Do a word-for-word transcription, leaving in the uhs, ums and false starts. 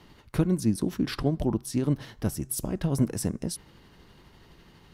können Sie so viel Strom produzieren, dass Sie zweitausend S M S